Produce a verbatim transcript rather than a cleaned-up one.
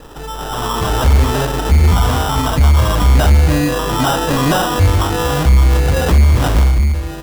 Nothing, nothing, nothing.